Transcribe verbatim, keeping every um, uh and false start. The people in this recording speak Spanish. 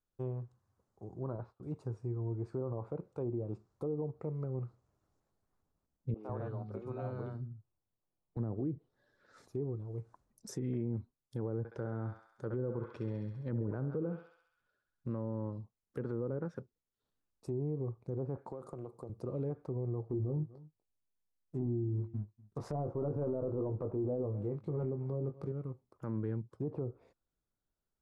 Una Switch así, como que si hubiera una oferta iría al toque a comprarme una. Y O sea, una, como comprar una Wii. una, una Wii. Sí, pues, una Wii. Sí, igual está, está piola porque emulándola no pierde toda la gracia. Sí, pues, la gracia es jugar con los controles, esto con los Wiimote. Y, o sea, su gracia es la retrocompatibilidad con GameCube, que fueron los modelos primeros. También. De hecho,